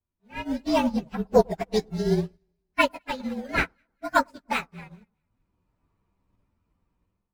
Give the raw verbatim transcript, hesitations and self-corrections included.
แม่นี้ก็ยังเห็นทำตัวปกติดีใครจะไปรู้ล่ะว่าเขาคิดแบบนั้น